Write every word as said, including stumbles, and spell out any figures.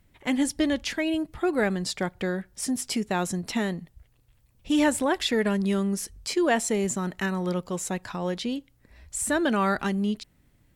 and has been a training program instructor since two thousand ten. He has lectured on Jung's two essays on analytical psychology, seminar on Nietzsche,